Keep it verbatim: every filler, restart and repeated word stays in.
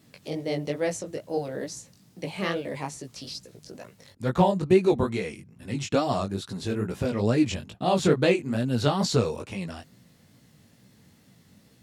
and then the rest of the owners, the handler has to teach them to them. They're called the Beagle Brigade, and each dog is considered a federal agent. Officer Bateman is also a canine.